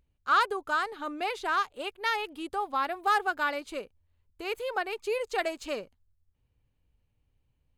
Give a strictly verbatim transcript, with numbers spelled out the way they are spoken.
આ દુકાન હંમેશા એકના એક ગીતો વારંવાર વગાડે છે, તેથી મને ચીડ ચડે છે.